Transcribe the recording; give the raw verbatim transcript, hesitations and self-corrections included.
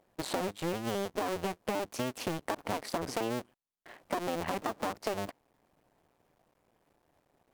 粹主義右翼嘅支持急劇上升。近年喺德國政